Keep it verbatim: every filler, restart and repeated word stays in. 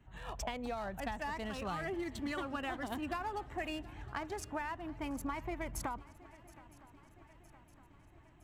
ten yards past exactly, the finish line. Or a huge meal or whatever. So you got to look pretty. I'm just grabbing things. My favorite stop